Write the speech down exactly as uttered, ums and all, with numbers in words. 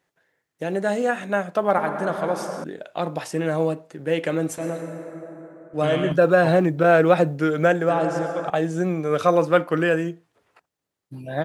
يعني ده هي إحنا يعتبر عدّينا خلاص أربع سنين أهوّة، باقي كمان سَنة إمم. وهنبدأ بقى هانت بقى الواحد مَلِّ بقى عايز يخ عايزين نخلّص بقى الكلية دي.